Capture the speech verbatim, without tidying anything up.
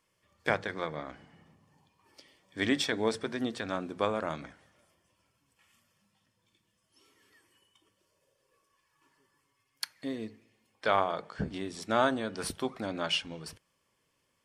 Пятая глава. Величие Господа Нитянанды Баларамы. Итак, есть знание, доступное нашему восприятию.